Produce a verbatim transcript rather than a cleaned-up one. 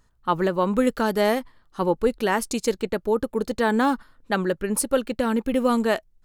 அவள வம்பிழுக்காத, அவ போய் கிளாஸ் டீச்சர் கிட்ட போட்டு குடுத்துட்டான்னா நம்மள பிரின்சிபல் கிட்ட அனுப்பிடுவாங்க.